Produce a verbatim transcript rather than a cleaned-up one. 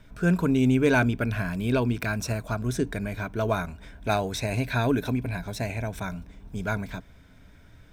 เพื่อนคนนี้นี้เวลามีปัญหานี้เรามีการแชร์ความรู้สึกกันไหมครับระหว่างเราแชร์ให้เขาหรือเขามีปัญหาเขาแชร์ให้เราฟังมีบ้างไหมครับ